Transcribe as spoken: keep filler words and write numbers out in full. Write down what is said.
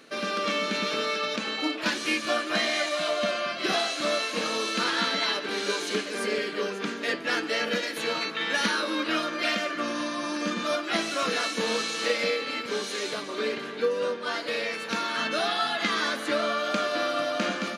Un cántico nuevo, Dios nos dio para abrir los siete sellos, el plan de redención, la unión del luz con nuestro amor. El Hijo se llama ver, lo cual es adoración.